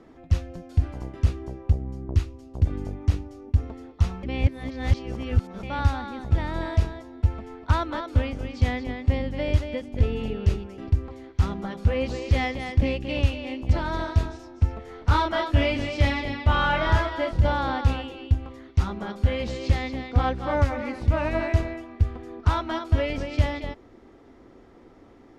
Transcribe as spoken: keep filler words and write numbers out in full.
I'm a Christian filled with the Spirit. I'm a Christian speaking in tongues. I'm a Christian part of this body. I'm a Christian called for His word. I'm a Christian.